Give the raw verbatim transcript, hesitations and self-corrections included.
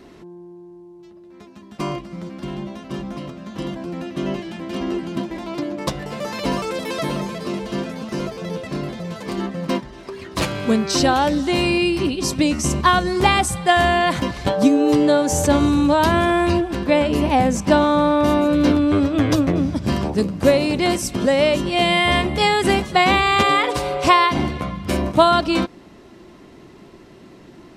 When Charlie speaks of Lester, you know someone great has gone. The greatest playing music man had forgiven.